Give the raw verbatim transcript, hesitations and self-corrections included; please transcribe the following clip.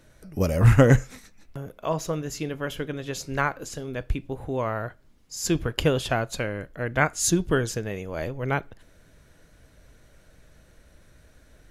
whatever. Uh, also in this universe, we're going to just not assume that people who are super kill shots are, are not supers in any way. We're not...